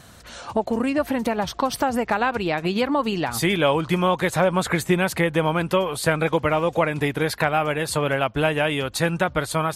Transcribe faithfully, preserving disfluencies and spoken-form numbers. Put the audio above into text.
Ocurrido frente a las costas de Calabria. Guillermo Vila. Sí, lo último que sabemos, Cristina, es que de momento se han recuperado cuarenta y tres cadáveres sobre la playa y ochenta personas